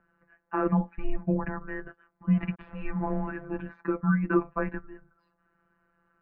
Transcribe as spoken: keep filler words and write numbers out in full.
Adolf E. Hornerman played a key role in the discovery of vitamins.